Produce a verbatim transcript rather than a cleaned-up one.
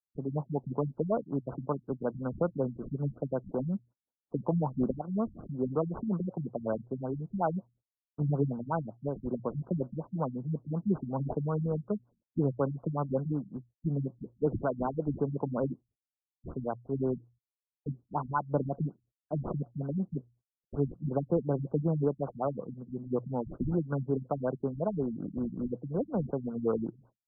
Tenemos lo que cuenta y por supuesto para nosotros, inclusive nuestras acciones, es como ayudarnos viendo a los hombres como para ver que no hay necesario, es una vida humana, ¿no? Y lo podemos convertir como al mismo tiempo, hicimos ese movimiento y después nos estamos hablando y nos extrañamos diciendo como él se va a poder amar, ¿verdad? En ese momento, pues, ¿verdad? Que verdad que yo me había pasado, yo como sí, no quiero saber quién era y lo primero no entonces yo